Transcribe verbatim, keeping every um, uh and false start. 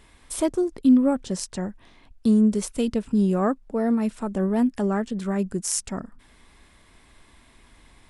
Settled in Rochester, in the state of New York, where my father ran a large dry goods store.